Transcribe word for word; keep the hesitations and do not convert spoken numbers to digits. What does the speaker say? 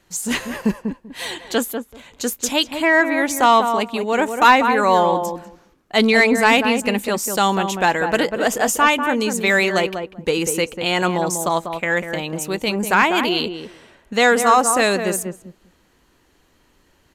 just, just, just take care of yourself like you would a five-year-old, and your anxiety is going to feel so much better. But it, aside from these very like basic animal self-care things, with anxiety, there's also this